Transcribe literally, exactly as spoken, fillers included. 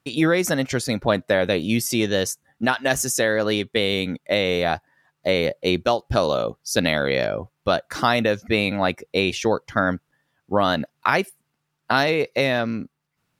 you raise an interesting point there that you see this not necessarily being a a a belt pillow scenario, but kind of being like a short term run. I I am